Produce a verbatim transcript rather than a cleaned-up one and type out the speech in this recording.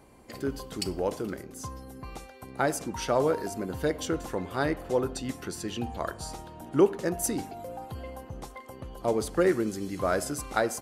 to the water mains. iScoop shower is manufactured from high-quality precision parts. Look and see. Our spray rinsing devices iScoop